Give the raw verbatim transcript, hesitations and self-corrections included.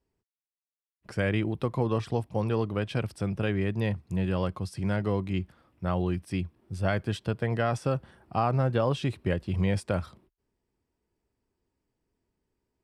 K sérii útokov došlo v pondelok večer v centre Viedne, nedaleko synagógy, na ulici Zeitstättengasse a na ďalších piatich miestach.